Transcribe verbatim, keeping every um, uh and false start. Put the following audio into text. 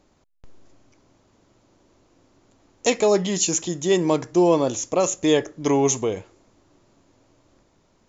экологический день макдональдс проспект дружбы